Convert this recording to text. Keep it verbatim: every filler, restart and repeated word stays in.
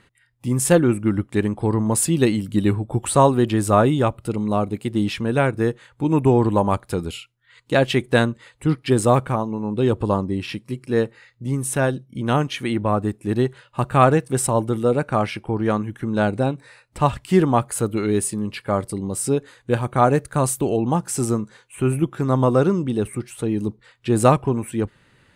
Dinsel özgürlüklerin korunmasıyla ilgili hukuksal ve cezai yaptırımlardaki değişmeler de bunu doğrulamaktadır. Gerçekten Türk Ceza Kanunu'nda yapılan değişiklikle dinsel inanç ve ibadetleri hakaret ve saldırılara karşı koruyan hükümlerden tahkir maksadı öğesinin çıkartılması ve hakaret kastı olmaksızın sözlü kınamaların bile suç sayılıp ceza konusu yapılması